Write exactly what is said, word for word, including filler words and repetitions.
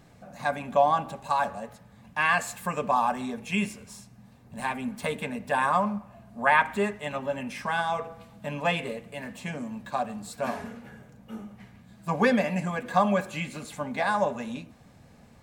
having gone to Pilate, asked for the body of Jesus, and having taken it down, wrapped it in a linen shroud, and laid it in a tomb cut in stone. The women who had come with Jesus from Galilee